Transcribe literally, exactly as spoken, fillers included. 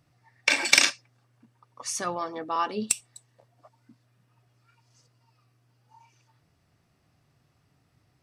sew on your body.